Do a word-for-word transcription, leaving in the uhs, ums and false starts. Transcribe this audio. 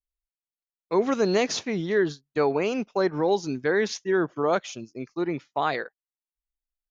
Over the next few years, Doane played roles in various theater productions, including Fire!